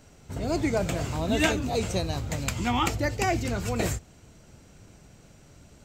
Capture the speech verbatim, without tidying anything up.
எங்க தூக்கி காட்டுறேன் அவன ஸ்டக் ஆயிச்சேனா போன் என்னமா ஸ்டக் ஆயிச்சேனா போன்